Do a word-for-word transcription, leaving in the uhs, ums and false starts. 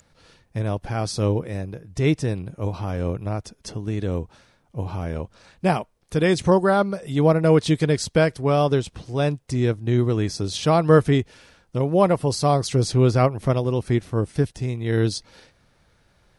and El Paso and Dayton, Ohio, not Toledo, Ohio. Now, today's program, you want to know what you can expect? Well, there's plenty of new releases. Sean Murphy, the wonderful songstress who was out in front of Little Feat for fifteen years,